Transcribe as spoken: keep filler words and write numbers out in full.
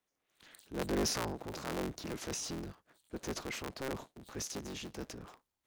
L'adolescent rencontre un homme qui le fascine, peut-être chanteur ou prestidigitateur.